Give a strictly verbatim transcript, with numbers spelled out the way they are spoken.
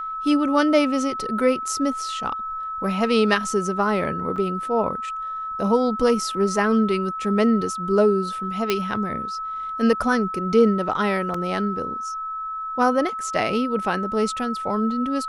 He would one day visit a great smith's shop, where heavy masses of iron were being forged, the whole place resounding with tremendous blows from heavy hammers, and the clank and din of iron on the anvils, while the next day he would find the place transformed into a